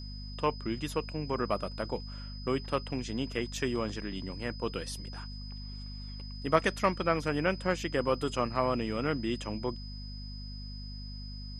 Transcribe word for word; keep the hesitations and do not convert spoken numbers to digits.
더 불기소 통보를 받았다고 로이터 통신이 게이츠 의원실을 인용해 보도했습니다. 이 밖에 트럼프 당선인은 털시 게버드 전 하원 의원을 미 정보